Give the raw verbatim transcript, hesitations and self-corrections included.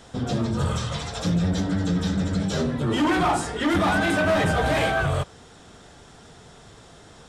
You with us? You with us? Make some noise, okay?